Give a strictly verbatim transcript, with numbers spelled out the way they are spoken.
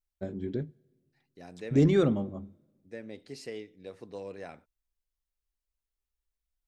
Eğlenceli. Yani demek Deniyorum ama. demek ki şey lafı doğru yani.